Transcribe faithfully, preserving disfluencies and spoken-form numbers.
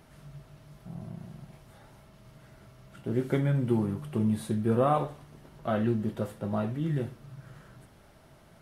Что рекомендую, кто не собирал, а любит автомобили,